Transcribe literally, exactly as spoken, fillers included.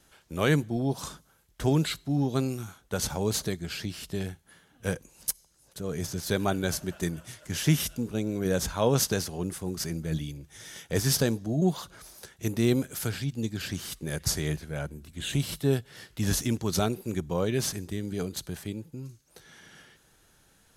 neuem Buch Tonspuren, das Haus der Geschichte. Äh, so ist es, wenn man das mit den Geschichten bringen will, das Haus des Rundfunks in Berlin. Es ist ein Buch, in dem verschiedene Geschichten erzählt werden. Die Geschichte dieses imposanten Gebäudes, in dem wir uns befinden.